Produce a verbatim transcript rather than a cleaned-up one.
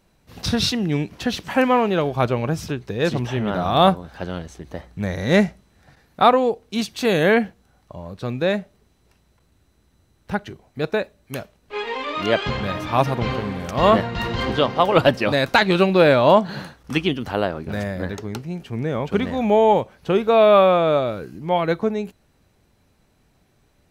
칠십육, 칠십팔만 원이라고 가정을 했을 때 점수입니다. 가정을 했을 때. 네. 아로 이십칠 어, 전대 탁주 몇 대 몇? 예. 네, 사 사 동점이네요. 네. 그죠? 확 올라갔죠. 네, 딱 요 정도예요. 느낌이 좀 달라요, 이거. 네, 네. 레코딩 좋네요. 좋네요. 그리고 뭐 저희가 뭐 레코딩